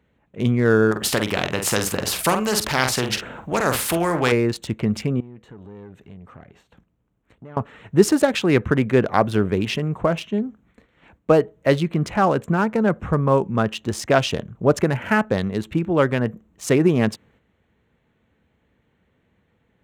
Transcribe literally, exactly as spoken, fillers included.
in your study guide that says this: from this passage, what are four ways to continue to live in Christ? Now, this is actually a pretty good observation question, but as you can tell, it's not going to promote much discussion. What's going to happen is people are going to say the answer